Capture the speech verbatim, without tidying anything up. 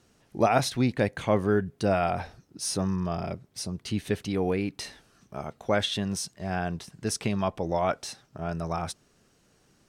Last week I covered uh, some uh, some T fifty oh eight uh, questions, and this came up a lot uh, in the last